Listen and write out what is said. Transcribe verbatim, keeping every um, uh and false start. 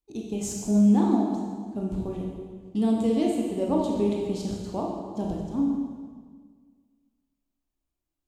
et qu'est-ce qu'on a envie comme projet. L'intérêt, c'est que d'abord, tu peux y réfléchir toi, dire bah tiens,